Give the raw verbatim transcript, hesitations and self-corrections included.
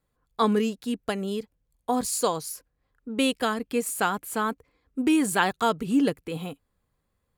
امریکی پنیر اور ساس بیکار کے ساتھ ساتھ بے ذائقہ بھی لگتے ہیں۔